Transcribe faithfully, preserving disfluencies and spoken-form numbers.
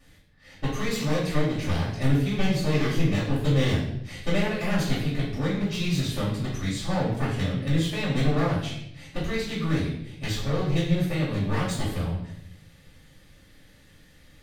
The priest read through the tract, and a few nights later he met with the man. The man asked if he could bring the Jesus film to the priest's home for him and his family to watch. The priest agreed. His whole Hindu family watched the film,